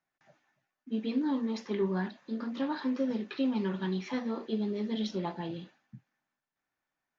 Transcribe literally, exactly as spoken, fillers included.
Viviendo en este lugar, encontraba gente del crimen organizado y vendedores de la calle.